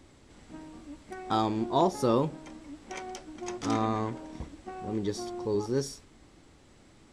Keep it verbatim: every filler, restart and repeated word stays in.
Um, also, uh, let me just close this.